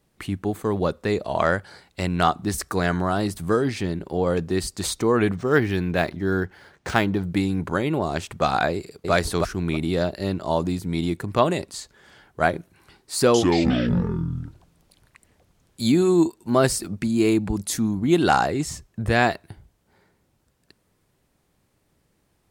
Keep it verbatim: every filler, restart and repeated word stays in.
people for what they are and not this glamorized version or this distorted version that you're kind of being brainwashed by by social media and all these media components, right? So, so you must be able to realize that